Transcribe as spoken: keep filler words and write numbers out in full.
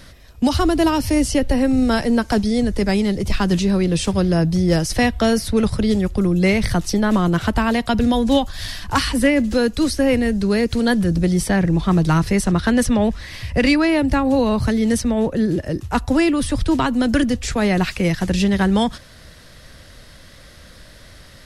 محمد العفاس يتهم النقابيين التابعين للاتحاد الجهوي للشغل بصفاقس، والاخرين يقولوا لا خاطينا معنا حتى علاقه بالموضوع. احزاب تساند وتندد باليسار محمد العفاس. اما خلينا نسمعوا الروايه نتاعو هو، وخلينا نسمعوا الاقوال وسورتو بعد ما بردت شويه الحكايه، خاطر جينيرالمون